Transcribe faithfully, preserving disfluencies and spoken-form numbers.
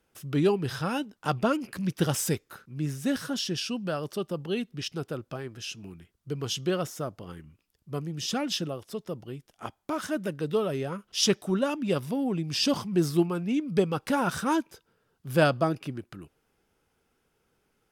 ביום אחד, הבנק מתרסק. מזה חששו בארצות הברית בשנת אלפיים ושמונה, במשבר הסאב-פריים. בממשל של ארצות הברית, הפחד הגדול היה שכולם יבואו למשוך מזומנים במכה אחת והבנקים יפלו.